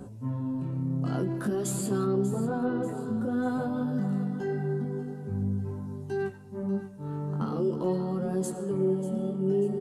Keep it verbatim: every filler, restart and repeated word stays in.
Pagkasama ka, ang oras lumilipad,